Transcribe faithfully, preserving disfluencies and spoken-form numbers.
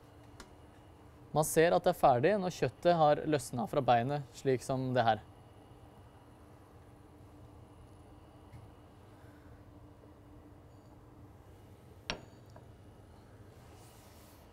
Man ser at det er ferdig når kjøttet har løsnet fra beinet, slik som det her.